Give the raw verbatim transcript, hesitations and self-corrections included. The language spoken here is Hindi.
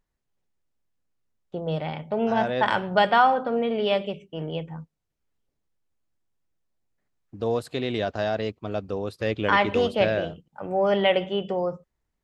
कि मेरा है। तुम अरे बता, बताओ तुमने लिया किसके लिए था। दोस्त के लिए लिया था यार, एक मतलब दोस्त है, एक हाँ लड़की ठीक दोस्त है है। ठीक, वो लड़की दोस्त